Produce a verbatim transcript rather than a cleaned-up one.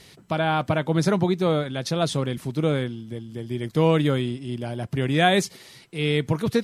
Para, para comenzar un poquito la charla sobre el futuro del, del, del directorio y, y la, las prioridades, eh, ¿por qué usted